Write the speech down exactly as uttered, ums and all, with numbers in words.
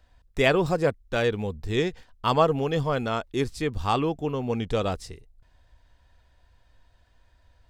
তেরো হাজারটা এর মধ্যে আমার মনে হয় না এর চেয়ে ভালো কোনো মনিটর আছে